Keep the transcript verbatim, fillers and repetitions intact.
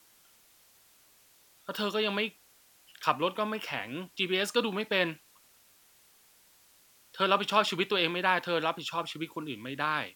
แล้วเธอก็ยังไม่ขับรถก็ไม่แข็ง จี พี เอส ก็ดูไม่เป็นเธอรับผิดชอบชีวิตตัวเองไม่ได้เธอรับผิดชอบชีวิตคนอื่นไม่ได้